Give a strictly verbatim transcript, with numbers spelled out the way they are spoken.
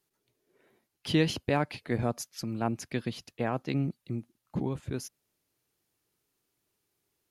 Kirchberg gehört zum Landgericht Erding im Kurfürst